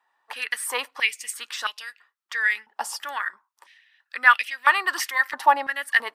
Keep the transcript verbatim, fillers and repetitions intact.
locate a safe place to seek shelter during a storm. Now, if you're running to the store for twenty minutes and it